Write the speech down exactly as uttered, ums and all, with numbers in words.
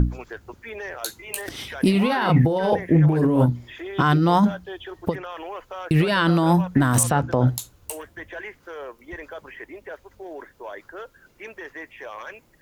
iri abụọ ugboro anọ iri anọ na asatọ. Un specialist ieri în cadrul ședinței a spus că o ursoaică timp de zece ani